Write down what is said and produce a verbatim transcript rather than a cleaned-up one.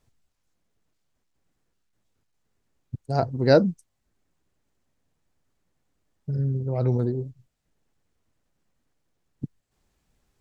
لا بجد. مم، المعلومة دي.